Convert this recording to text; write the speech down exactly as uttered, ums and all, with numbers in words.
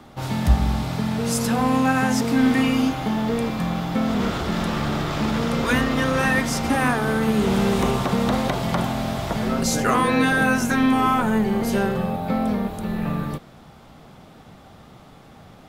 As tall as can be, when your legs carry me, as strong as the morning sun.